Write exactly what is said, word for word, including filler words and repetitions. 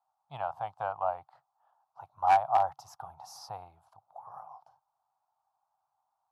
you know, think that like, like my art is going to save the world.